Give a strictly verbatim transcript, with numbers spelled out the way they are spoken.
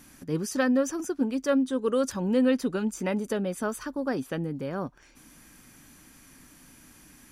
내부순환로 성수분기점 쪽으로 정릉을 조금 지난 지점에서 사고가 있었는데요.